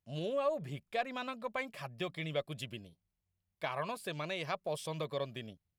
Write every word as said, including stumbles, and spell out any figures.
ମୁଁ ଆଉ ଭିକାରିମାନଙ୍କ ପାଇଁ ଖାଦ୍ୟ କିଣିବାକୁ ଯିବିନି, କାରଣ ସେମାନେ ଏହା ପସନ୍ଦ କରନ୍ତିନି।